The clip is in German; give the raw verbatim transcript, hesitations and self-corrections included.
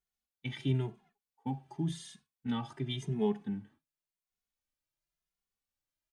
Echinococcus nachgewiesen worden.